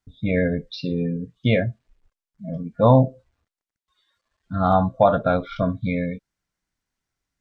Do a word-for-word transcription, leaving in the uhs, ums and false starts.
here to here. There we go. Um, what about from here